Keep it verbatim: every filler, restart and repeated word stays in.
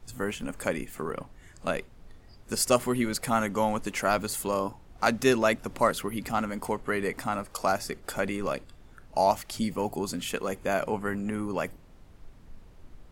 version of Cudi for real. Like the stuff where he was kind of going with the Travis flow. I did like the parts where he kind of incorporated kind of classic Cudi like off key vocals and shit like that over new like